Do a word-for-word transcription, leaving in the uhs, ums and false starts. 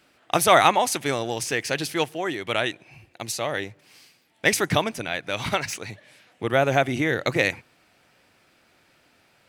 I'm sorry, I'm also feeling a little sick, so I just feel for you, but I, I'm sorry. Thanks for coming tonight, though, honestly. Would rather have you here. Okay.